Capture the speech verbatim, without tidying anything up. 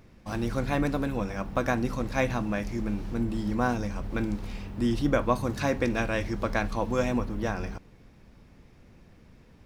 อันนี้คนไข้ไม่ต้องเป็นห่วงเลยครับประกันที่คนไข้ทำไว้คือมันมันดีมากเลยครับมันดีที่แบบว่าคนไข้เป็นอะไรคือประกัน cover ให้หมดทุกอย่างเลยครับ